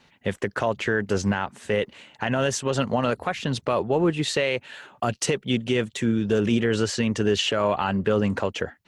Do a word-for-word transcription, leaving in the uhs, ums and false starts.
if the culture does not fit. I know this wasn't one of the questions, but what would you say a tip you'd give to the leaders listening to this show on building culture?